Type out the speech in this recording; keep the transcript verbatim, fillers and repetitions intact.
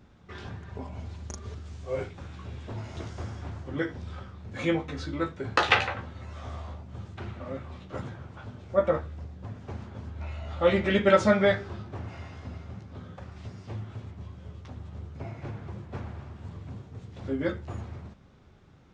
A ver. Pues dijimos que sin lente. A ver, espérate. Muéstrala. Alguien que limpie la sangre. ¿Estáis bien?